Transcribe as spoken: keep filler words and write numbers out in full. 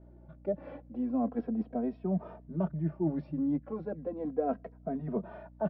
Dark. Dix ans après sa disparition, Marc Dufaux vous signez Close Up Daniel Dark, un livre